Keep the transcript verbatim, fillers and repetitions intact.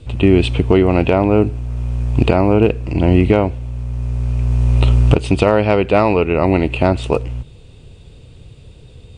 to do is pick what you want to download and download it, and there you go. But since I already have it downloaded, I'm going to cancel it.